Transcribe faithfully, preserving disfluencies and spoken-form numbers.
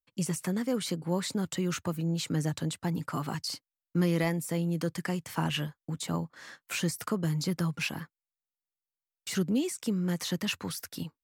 i zastanawiał się głośno, czy już powinniśmy zacząć panikować. Myj ręce i nie dotykaj twarzy, uciął. Wszystko będzie dobrze. W śródmiejskim metrze też pustki.